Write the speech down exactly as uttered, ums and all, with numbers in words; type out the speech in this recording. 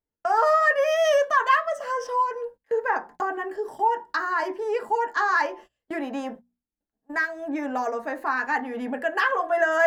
เออ นี่ ต่อหน้าประชาชน คือแบบตอนนั้นคือโคตรอายพี่ โคตรอาย อยู่ดี ๆ นั่ง ยืนรอรถไฟฟ้ากัน อยู่ดี ๆ มันก็นั่งลงไปเลย